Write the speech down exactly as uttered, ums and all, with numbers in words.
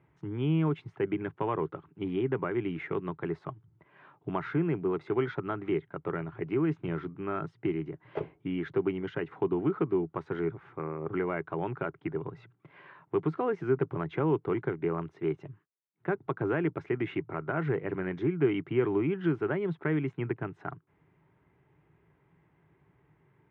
не очень стабильна в поворотах, и ей добавили еще одно колесо. У машины была всего лишь одна дверь, которая находилась неожиданно спереди, и чтобы не мешать входу-выходу пассажиров, рулевая колонка откидывалась. Выпускалась из этой поначалу только в белом цвете. Как показали последующие продажи, Эрменеджильдо и Пьер Луиджи с заданием справились не до конца.